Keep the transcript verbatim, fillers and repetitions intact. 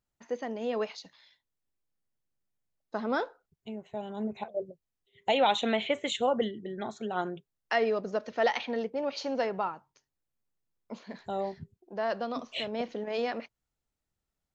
حاسه ان هي وحشه، فاهمه؟ ايوه فعلا عندك حق والله. ايوه عشان ما يحسش هو بال... بالنقص اللي عنده. ايوه بالظبط، فلا احنا الاتنين وحشين زي بعض. اه ده ده نقص مية في المية.